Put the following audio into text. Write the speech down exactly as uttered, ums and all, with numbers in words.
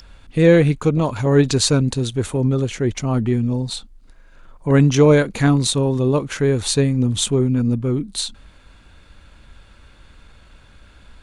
Here he could not hurry dissenters before military tribunals, or enjoy at council the luxury of seeing them swoon in the boots.